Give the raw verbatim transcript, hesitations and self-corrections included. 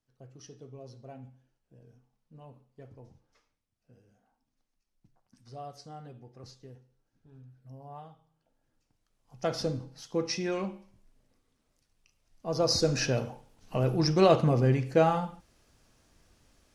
ať už je to byla zbraň no, jako vzácná, nebo prostě. No a, a tak jsem skočil a zase jsem šel. Ale už byla tma veliká